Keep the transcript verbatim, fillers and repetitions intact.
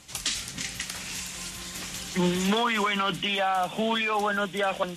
Muy buenos días, Julio. Buenos días, Juan